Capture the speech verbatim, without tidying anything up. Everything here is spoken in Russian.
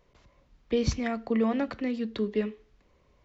песня акуленок на ютубе